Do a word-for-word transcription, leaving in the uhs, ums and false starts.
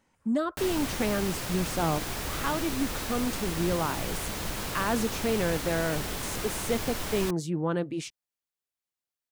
Not being trans yourself, how did you come to realize as a trainer there are specific things you want to be